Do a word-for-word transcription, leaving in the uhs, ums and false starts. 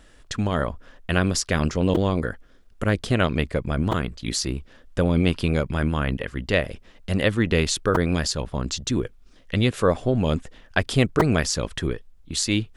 tomorrow, and I'm a scoundrel no longer. But I cannot make up my mind, you see, though I'm making up my mind every day, and every day spurring myself on to do it. And yet for a whole month, I can't bring myself to it, you see.